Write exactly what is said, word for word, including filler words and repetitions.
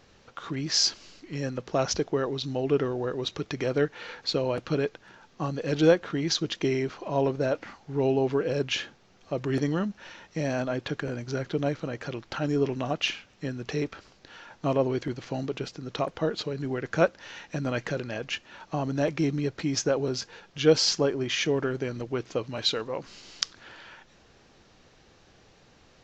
a crease in the plastic where it was molded or where it was put together. So I put it on the edge of that crease, which gave all of that rollover edge uh, breathing room. And I took an X-Acto knife and I cut a tiny little notch in the tape, not all the way through the foam, but just in the top part, so I knew where to cut, and then I cut an edge. Um, and that gave me a piece that was just slightly shorter than the width of my servo.